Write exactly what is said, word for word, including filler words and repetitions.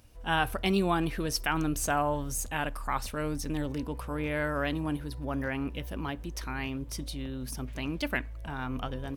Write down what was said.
Uh, for anyone who has found themselves at a crossroads in their legal career, or anyone who's wondering if it might be time to do something different um, other than